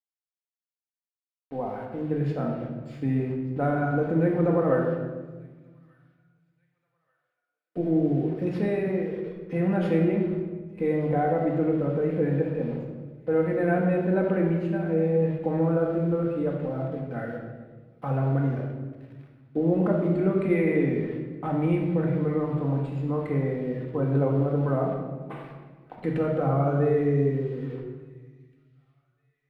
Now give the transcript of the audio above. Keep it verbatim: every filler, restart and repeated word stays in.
Guau, qué interesante. Sí, la, la tendré en cuenta para ver. Uh, ese es una serie que en cada capítulo trata diferentes temas, pero generalmente la premisa es cómo la tecnología puede afectar a la humanidad. Hubo un capítulo que a mí, por ejemplo, me gustó muchísimo, que fue el de la última temporada, que trataba de